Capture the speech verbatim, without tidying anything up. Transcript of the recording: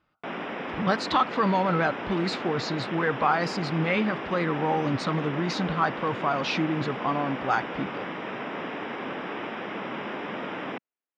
Let's talk for a moment about police forces where biases may have played a role in some of the recent high-profile shootings of unarmed black people.